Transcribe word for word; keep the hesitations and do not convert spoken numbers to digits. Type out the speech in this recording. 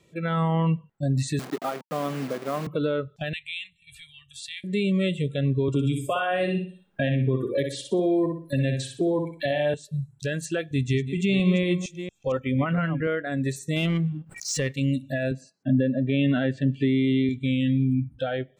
background, and this is the icon background color. And again, if you want to save the image, you can go to the file and go to export and export as, then select the J P G image forty-one hundred and the same setting as, and then again I simply again type